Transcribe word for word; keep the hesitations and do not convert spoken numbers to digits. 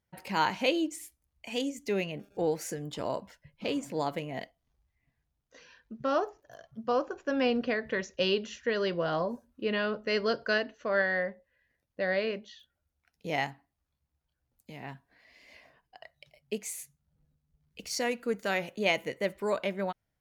Car, he's he's doing an awesome job. He's loving it. Both both of the main characters aged really well. You know, they look good for their age. Yeah. Yeah. It's it's so good though. Yeah, that they've brought everyone